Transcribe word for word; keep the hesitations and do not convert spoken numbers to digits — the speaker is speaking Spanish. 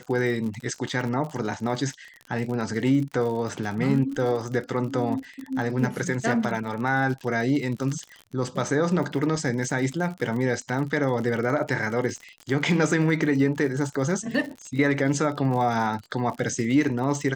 pueden escuchar, ¿no? Por las noches, algunos gritos, lamentos, de pronto alguna presencia Necesitamos. paranormal por ahí. Entonces, los paseos nocturnos en esa isla, pero mira, están, pero de verdad aterradores. Yo que no soy muy creyente de esas cosas, sí alcanzo a como a, como a percibir, ¿no?